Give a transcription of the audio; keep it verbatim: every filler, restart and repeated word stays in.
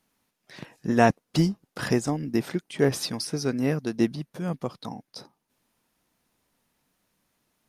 La Py présente des fluctuations saisonnières de débit peu importantes.